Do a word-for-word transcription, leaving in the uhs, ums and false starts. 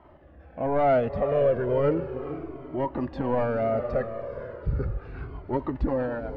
All right, hello everyone. Welcome to our uh, tech. Welcome to our. Uh,